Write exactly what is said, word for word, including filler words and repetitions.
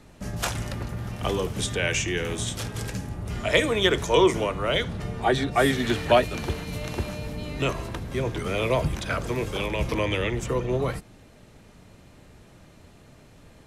I love pistachios. I hate when you get a closed one, right? I, ju I usually just bite them. No, you don't do that at all. You tap them. If they don't open on their own, you throw them away.